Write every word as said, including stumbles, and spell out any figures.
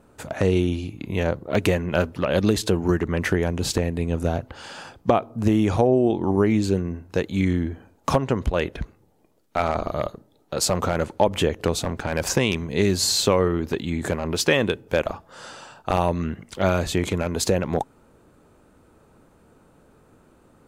a, you know, again, a, at least a rudimentary understanding of that. But the whole reason that you contemplate uh, some kind of object or some kind of theme is so that you can understand it better. Um, uh, so you can understand it more.